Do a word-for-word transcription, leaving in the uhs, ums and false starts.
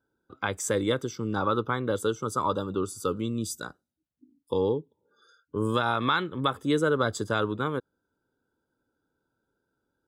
اکثریتشون نود و پنج درصدشون اصلا آدم درست حسابی نیستن. خب و من وقتی یه ذره بچه تر بودم